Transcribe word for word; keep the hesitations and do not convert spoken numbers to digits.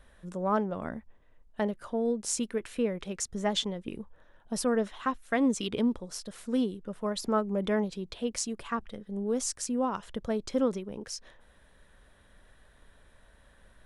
of the lawnmower, and a cold, secret fear takes possession of you, a sort of half-frenzied impulse to flee before smug modernity takes you captive and whisks you off to play tiddledywinks